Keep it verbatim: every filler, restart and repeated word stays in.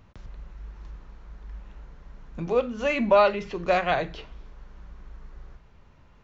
вот заебались угорать